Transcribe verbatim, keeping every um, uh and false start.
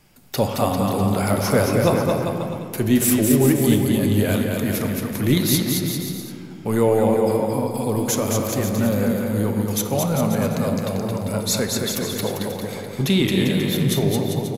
ta hand om det här själva. För vi får ingen hjälp ifrån polisen. Och jag, jag har också haft en jobb på Scania med ett antal av de här säkerhetsföretagen. Och det är liksom så.